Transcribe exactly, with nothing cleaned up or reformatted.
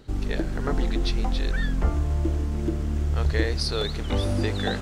Yeah, I remember you could change it. Okay, so it can be thicker.